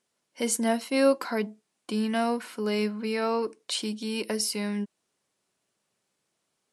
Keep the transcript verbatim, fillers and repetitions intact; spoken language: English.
His nephew Cardinal Flavio Chigi assumed